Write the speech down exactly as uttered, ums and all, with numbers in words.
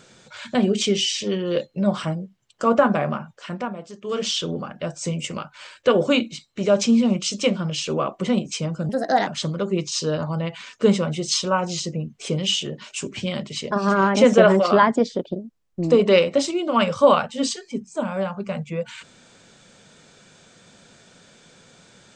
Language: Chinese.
那尤其是那种含高蛋白嘛、含蛋白质多的食物嘛，要吃进去嘛。但我会比较倾向于吃健康的食物啊，不像以前可能肚子饿了什么都可以吃，然后呢更喜欢去吃垃圾食品、甜食、薯片啊这些。啊，你喜现在的话，欢吃垃圾食品？嗯。对对，但是运动完以后啊，就是身体自然而然会感觉